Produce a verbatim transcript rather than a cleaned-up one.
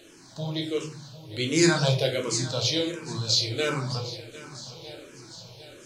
públicos vinieran a esta capacitación o designaron